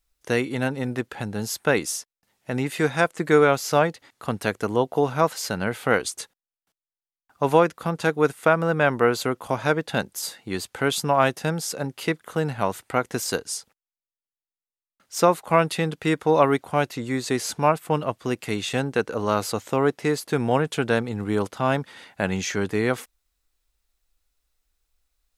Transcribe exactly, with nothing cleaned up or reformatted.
Stay in an independent space, and if you have to go outside, contact the local health center first. Avoid contact with family members or cohabitants, use personal items, and keep clean health practices. Self-quarantined people are required to use a smartphone application that allows authorities to monitor them in real time and ensure they are